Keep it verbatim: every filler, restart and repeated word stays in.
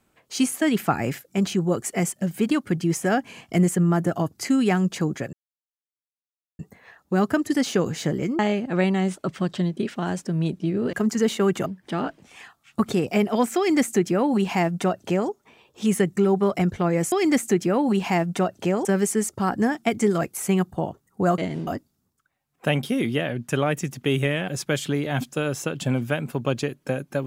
She's thirty-five and she works as a video producer and is a mother of two young children. Welcome to the show, Sherlyn. Hi, a very nice opportunity for us to meet you. Welcome to the show, George. George. Okay, and also in the studio, we have George Gill. He's a global employer. So in the studio, we have George Gill, services partner at Deloitte Singapore. Welcome, George. Thank you. Yeah, delighted to be here, especially after such an eventful budget that, that